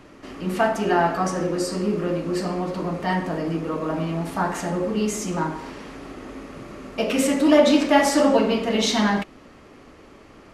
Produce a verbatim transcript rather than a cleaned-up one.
Infatti la cosa di questo libro, di cui sono molto contenta, del libro con la Minimum Fax, ero purissima, è che se tu leggi il testo lo puoi mettere in scena anche